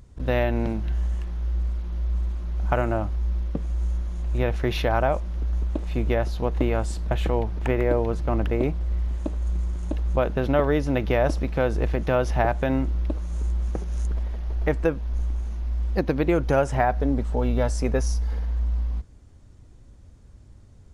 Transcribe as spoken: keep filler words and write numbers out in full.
then I don't know, you get a free shout out if you guess what the uh, special video was going to be. But there's no reason to guess, because if it does happen, if the if the video does happen before you guys see this,